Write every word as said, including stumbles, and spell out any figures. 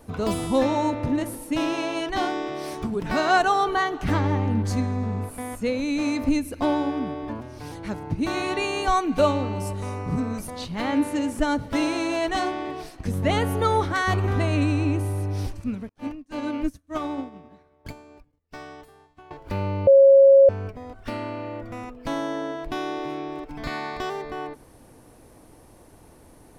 The hopeless sinner who would hurt all mankind to save his own. Have pity on those whose chances are thinner, 'cause there's no hiding place from the kingdom's throne.